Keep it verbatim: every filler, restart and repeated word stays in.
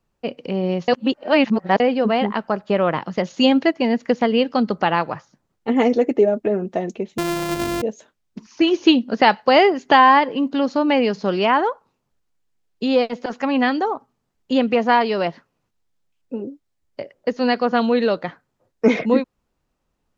eh, se puede llover Ujú. a cualquier hora. O sea, siempre tienes que salir con tu paraguas. Ajá, es lo que te iba a preguntar, que sí. Eso. Sí, sí, o sea, puede estar incluso medio soleado y estás caminando y empieza a llover. Mm. Es una cosa muy loca. Muy